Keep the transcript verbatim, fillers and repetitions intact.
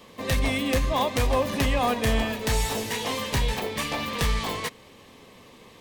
زندگی خواب و خیاله